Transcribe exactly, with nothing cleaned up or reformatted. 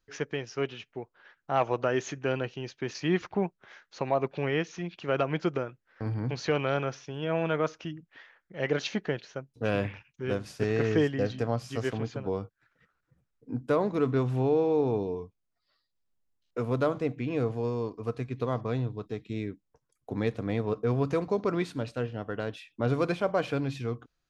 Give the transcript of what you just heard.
que você pensou de tipo, ah, vou dar esse dano aqui em específico, somado com esse, que vai dar muito dano. Uhum. Funcionando assim é um negócio que é gratificante, sabe? É, Você, deve você fica ser, feliz deve ter de, uma de ver sensação muito funcionando. boa. Então, Grub, eu vou, eu vou dar um tempinho, eu vou, eu vou ter que tomar banho, vou ter que comer também, eu vou, eu vou ter um compromisso mais tarde, na verdade. Mas eu vou deixar baixando esse jogo